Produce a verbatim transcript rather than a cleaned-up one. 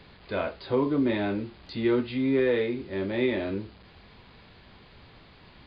dot togaman, T O G A M A N,